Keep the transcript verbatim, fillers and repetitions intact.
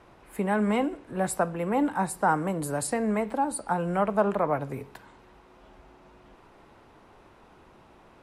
Finalment, l'establiment està a menys de cent metres al nord del Revardit.